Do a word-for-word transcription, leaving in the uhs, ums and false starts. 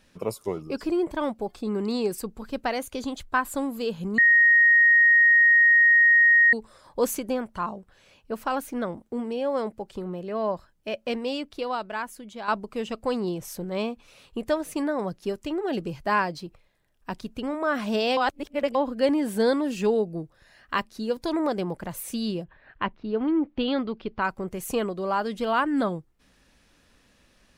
outras coisas. Eu queria entrar um pouquinho nisso, porque parece que a gente passa um verniz ocidental. Eu falo assim, não, o meu é um pouquinho melhor, é, é meio que eu abraço o diabo que eu já conheço, né? Então, assim, não, aqui eu tenho uma liberdade, aqui tem uma regra organizando o jogo, aqui eu tô numa democracia, aqui eu entendo o que está acontecendo, do lado de lá, não.